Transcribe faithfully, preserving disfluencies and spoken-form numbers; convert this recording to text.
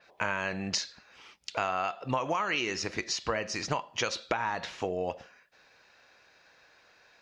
And uh, my worry is if it spreads, it's not just bad for